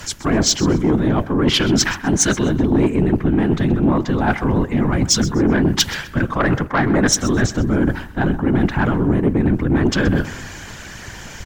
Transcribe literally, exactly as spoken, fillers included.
express to review the operations and settle a delay in implementing the multilateral air rights agreement. But according to Prime Minister Lester Bird, that agreement had already been implemented.